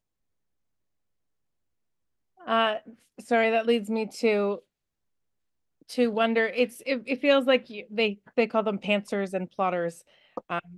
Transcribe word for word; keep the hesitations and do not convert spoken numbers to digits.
Uh, sorry, that leads me to to wonder. It's it, it feels like you, they they call them pantsers and plotters. Um,